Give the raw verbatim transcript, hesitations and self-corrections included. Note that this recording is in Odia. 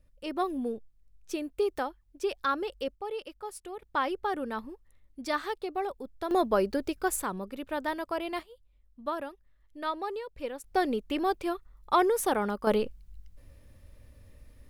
ଏବଂ ମୁଁ ଚିନ୍ତିତ ଯେ ଆମେ ଏପରି ଏକ ଷ୍ଟୋର୍ ପାଇପାରୁନାହୁଁ ଯାହା କେବଳ ଉତ୍ତମ ବୈଦ୍ୟୁତିକ ସାମଗ୍ରୀ ପ୍ରଦାନ କରେ ନାହିଁ, ବରଂ ନମନୀୟ ଫେରସ୍ତ ନୀତି ମଧ୍ୟ ଅନୁସରଣ କରେ।